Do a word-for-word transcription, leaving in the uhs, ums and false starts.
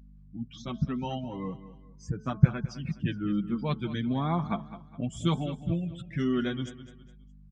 ou tout simplement euh, cet impératif qui est le devoir de mémoire, on se rend compte que la notion